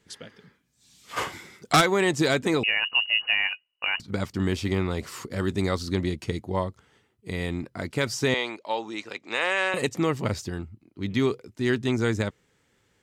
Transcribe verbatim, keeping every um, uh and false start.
expected. I went into, I think after Michigan, like everything else was going to be a cakewalk. And I kept saying all week, like, nah, it's Northwestern. We do, their things always happen.